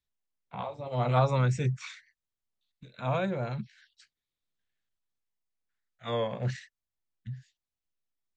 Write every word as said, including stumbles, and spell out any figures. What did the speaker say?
عظمة على عظمة يا ستي. اه ايوه يا عم. اه